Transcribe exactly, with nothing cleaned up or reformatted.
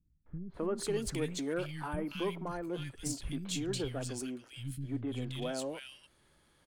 So let's get into it here. I broke my list into tiers, as I believe you did as well.